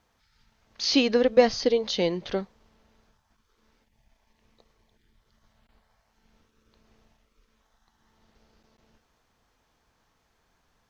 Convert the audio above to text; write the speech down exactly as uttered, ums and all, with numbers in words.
Sì, dovrebbe essere in centro.